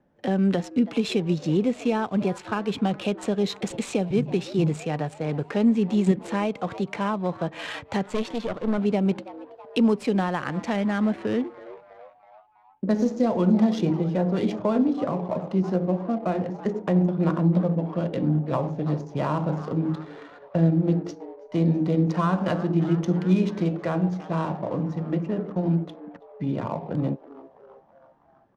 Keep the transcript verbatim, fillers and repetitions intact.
Ähm, das Übliche wie jedes Jahr. Und jetzt frage ich mal ketzerisch, es ist ja wirklich jedes Jahr dasselbe. Können Sie diese Zeit, auch die Karwoche, tatsächlich auch immer wieder mit emotionaler Anteilnahme füllen? Das ist sehr unterschiedlich. Also ich freue mich auch auf diese Woche, weil es ist einfach eine andere Woche im Laufe des Jahres und äh, mit den, den Tagen, also die Liturgie steht ganz klar bei uns im Mittelpunkt, wie ja auch in den